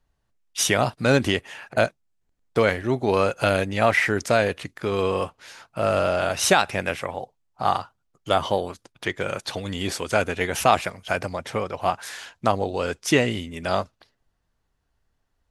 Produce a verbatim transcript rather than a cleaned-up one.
行啊，没问题。呃，对，如果呃你要是在这个呃夏天的时候啊，然后这个从你所在的这个萨省来到 Montreal 的话，那么我建议你呢。